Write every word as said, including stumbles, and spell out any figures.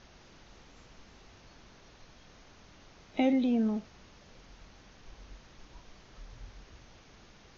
эллину